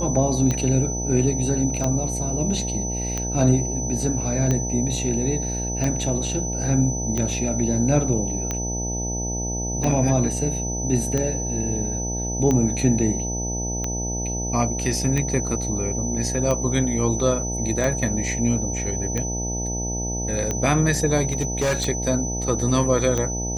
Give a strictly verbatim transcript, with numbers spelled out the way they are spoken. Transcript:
Ama bazı ülkeler öyle güzel imkanlar sağlamış ki hani bizim hayal ettiğimiz şeyleri hem çalışıp hem yaşayabilenler de oluyor. Ama Evet. maalesef bizde e, bu mümkün değil. Abi kesinlikle katılıyorum. Mesela bugün yolda giderken düşünüyordum şöyle bir. Ee, ben mesela gidip gerçekten tadına vararak